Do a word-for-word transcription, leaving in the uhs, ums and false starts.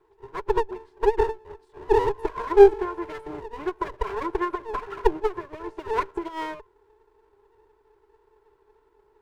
A couple of weeks later, Abby's girls are dressed in beautiful gowns, and I was like, wow, you guys are really showing up today.